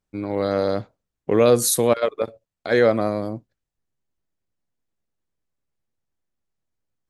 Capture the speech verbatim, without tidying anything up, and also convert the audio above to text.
و... والولد الصغير ده. ايوه انا.